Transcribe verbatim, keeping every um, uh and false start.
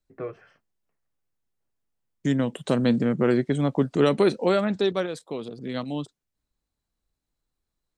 Entonces, Sí, no, totalmente. Me parece que es una cultura, pues obviamente hay varias cosas, digamos,